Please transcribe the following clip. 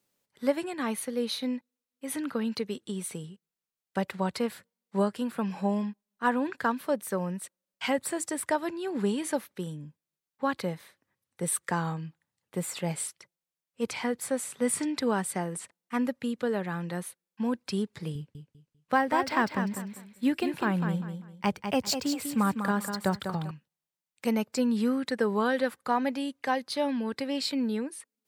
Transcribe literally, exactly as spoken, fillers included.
Living in isolation isn't going to be easy. But what if working from home, our own comfort zones, helps us discover new ways of being? What if this calm, this rest, it helps us listen to ourselves and the people around us more deeply? While that, While that happens, happens, you can, you can find, find me at h t smartcast dot com, connecting you to the world of comedy, culture, motivation news